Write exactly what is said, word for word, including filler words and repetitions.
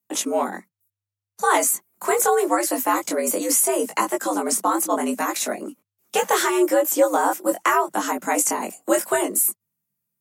much more. Plus, Quince only works with factories that use safe, ethical, and responsible manufacturing. Get the high-end goods you'll love without the high price tag with Quince.